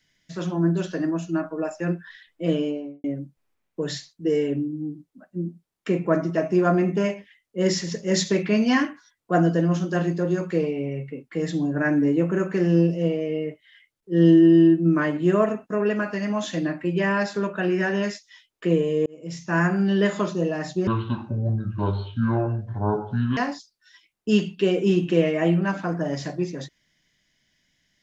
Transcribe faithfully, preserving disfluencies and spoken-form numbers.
En estos momentos tenemos una población eh, pues de, que cuantitativamente es, es pequeña cuando tenemos un territorio que, que, que es muy grande. Yo creo que el, eh, el mayor problema tenemos en aquellas localidades que están lejos de las vías de comunicación rápidas y que, y que hay una falta de servicios.